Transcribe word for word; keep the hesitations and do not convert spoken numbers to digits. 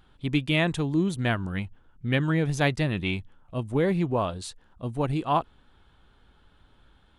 He began to lose memory, memory of his identity, of where he was, of what he ought